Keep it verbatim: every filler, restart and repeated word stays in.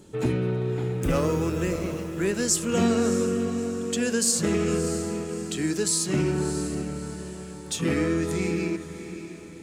Lonely rivers flow to the sea, to the sea, to the